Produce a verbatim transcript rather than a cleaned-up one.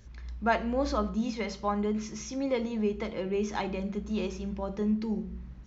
But most of these respondents similarly rated a race identity as important too